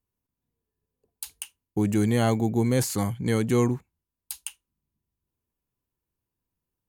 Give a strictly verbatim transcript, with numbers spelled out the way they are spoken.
Òjò ní agogo mẹ́sàn-án ní ọjọ́rú.